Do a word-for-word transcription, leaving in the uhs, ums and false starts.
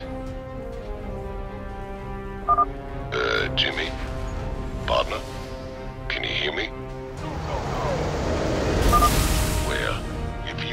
Uh, Jimmy? Partner? Can you hear me?